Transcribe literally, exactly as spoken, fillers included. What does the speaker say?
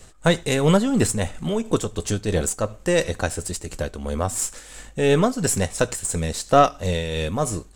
はい、えー、同じようにですね、もう一個ちょっとチュートリアル使って、えー、解説していきたいと思います。えー、まずですね、さっき説明した、えー、まず